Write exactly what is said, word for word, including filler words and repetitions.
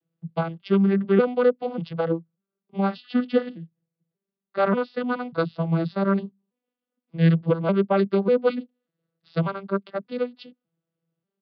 ପାଞ୍ଚ ମିନିଟ୍ ବିଳମ୍ବରେ ପହଞ୍ଚିବାରୁ ମୁଁ ଆଶ୍ଚର୍ଯ୍ୟ ହେଲି, କାରଣ ସେମାନଙ୍କ ସମୟ ସାରଣୀ ନିର୍ଭୁଲ ଭାବେ ପାଳିତ ହୁଏ ବୋଲି ସେମାନଙ୍କ ଖ୍ୟାତି ରହିଛି।